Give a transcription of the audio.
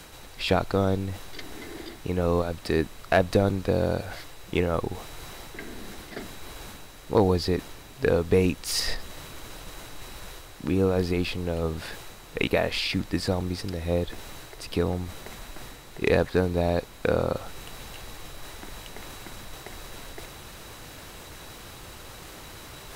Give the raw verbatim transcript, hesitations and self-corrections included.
shotgun. You know, I've did I've done the, you know, what was it? The Bates realization of that you gotta shoot the zombies in the head to kill them. Yeah, I've done that. Uh,